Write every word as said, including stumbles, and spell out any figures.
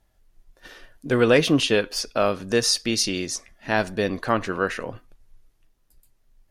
The relationships of this species have been controversial.